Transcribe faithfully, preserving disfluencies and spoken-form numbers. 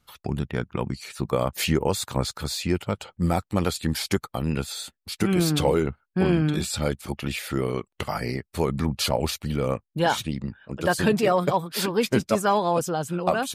wurde der, glaube ich, sogar vier Oscars kassiert hat, merkt man das dem Stück an. Das Stück hm. ist toll. Und hm. ist halt wirklich für drei Vollblut-Schauspieler ja. geschrieben. Und da könnt ihr auch, auch so richtig die Sau rauslassen, oder?